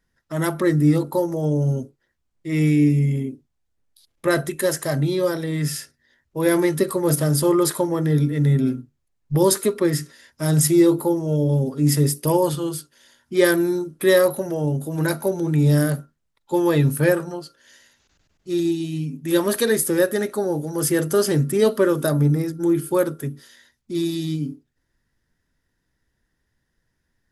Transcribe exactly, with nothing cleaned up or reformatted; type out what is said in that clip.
Han aprendido como eh, prácticas caníbales. Obviamente como están solos como en el, en el bosque, pues han sido como incestuosos y han creado como, como una comunidad como de enfermos. Y digamos que la historia tiene como, como cierto sentido, pero también es muy fuerte. Y